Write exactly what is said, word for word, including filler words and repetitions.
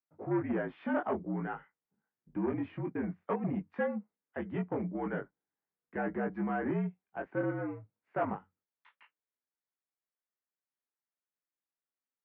koriya shar a gona da wani shuɗin tsauni can a gefen gonar, ga gajimare a sararin sama.